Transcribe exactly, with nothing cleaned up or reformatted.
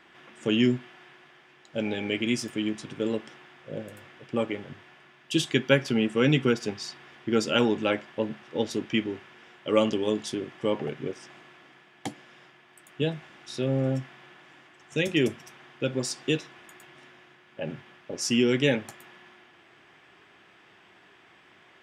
for you and uh, make it easy for you to develop uh, a plugin. Just get back to me for any questions, because I would like also people around the world to cooperate with. Yeah, so uh, thank you. That was it, and I'll see you again.